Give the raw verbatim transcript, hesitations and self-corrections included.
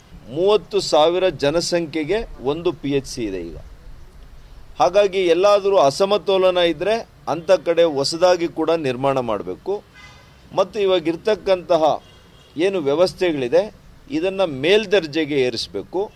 ಮೂವತ್ತು ಸಾವಿರ ಜನಸಂಖ್ಯೆಗೆ ಒಂದು ಪಿ ಎಚ್ ಸಿ ಇದೆ ಈಗ. ಹಾಗಾಗಿ ಎಲ್ಲಾದರೂ ಅಸಮತೋಲನ ಇದ್ದರೆ ಅಂಥ ಕಡೆ ಹೊಸದಾಗಿ ಕೂಡ ನಿರ್ಮಾಣ ಮಾಡಬೇಕು. ಮತ್ತು ಇವಾಗಿರ್ತಕ್ಕಂತಹ ಏನು ವ್ಯವಸ್ಥೆಗಳಿದೆ ಇದನ್ನು ಮೇಲ್ದರ್ಜೆಗೆ ಏರಿಸಬೇಕು.